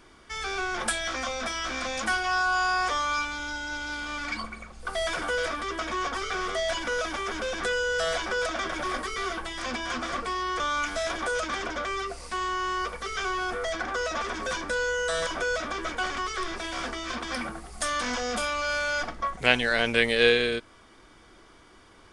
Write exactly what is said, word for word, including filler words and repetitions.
Then your ending is...